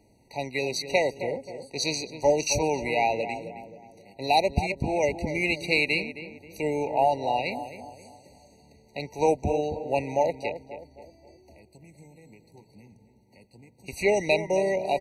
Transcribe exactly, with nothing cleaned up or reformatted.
Kangil's character. This is virtual reality. And a lot of people are communicating through online and global one market. If you're a member of